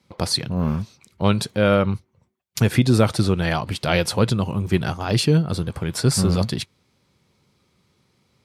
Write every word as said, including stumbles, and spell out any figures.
passieren. Mhm. Und ähm, der Fiete sagte so, naja, ob ich da jetzt heute noch irgendwen erreiche, also der Polizist mhm. sagte, ich